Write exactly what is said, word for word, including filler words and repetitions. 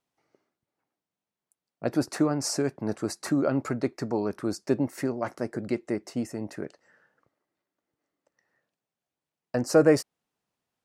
It was too uncertain, it was too unpredictable, it was didn't feel like they could get their teeth into it. And so they